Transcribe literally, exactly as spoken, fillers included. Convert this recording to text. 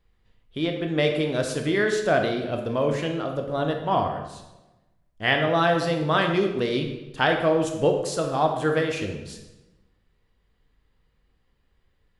He had been making a severe study of the motion of the planet Mars, analyzing minutely Tycho's books of observations.